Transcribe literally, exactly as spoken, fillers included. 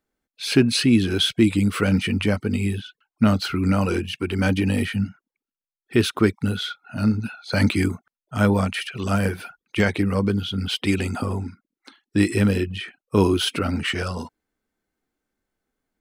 Sid Caesar, speaking French and Japanese, not through knowledge but imagination. His quickness, and, thank you, I watched live Jackie Robinson stealing home. The image, oh strung shell.